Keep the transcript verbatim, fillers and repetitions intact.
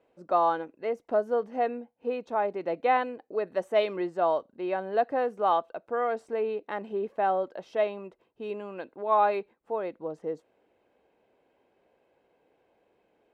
was gone. This puzzled him. He tried it again, with the same result. The onlookers laughed uproariously, and he felt ashamed. He knew not why, for it was his